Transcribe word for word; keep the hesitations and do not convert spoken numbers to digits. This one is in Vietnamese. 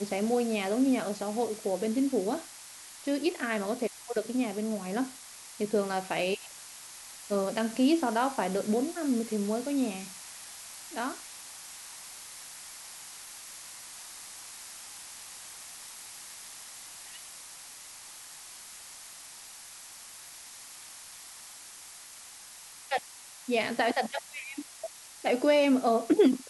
sẽ mua nhà giống như nhà ở xã hội của bên chính phủ á, chứ ít ai mà có thể mua được cái nhà bên ngoài lắm. Thì thường là phải ờ, đăng ký, sau đó phải đợi bốn năm thì mới có nhà đó. Dạ tại thật ra tại quê em ở